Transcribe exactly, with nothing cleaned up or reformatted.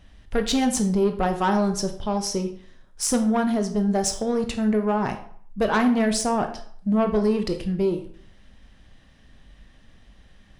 Perchance, indeed, by violence of palsy, some one has been thus wholly turned awry, but I ne'er saw it, nor believed it can be.